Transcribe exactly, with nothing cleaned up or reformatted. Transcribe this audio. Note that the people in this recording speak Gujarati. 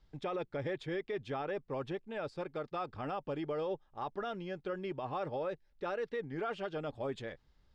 સંચાલક કહે છે કે જ્યારે પ્રોજેક્ટને અસર કરતા ઘણા પરિબળો આપણા નિયંત્રણની બહાર હોય ત્યારે તે નિરાશાજનક હોય છે.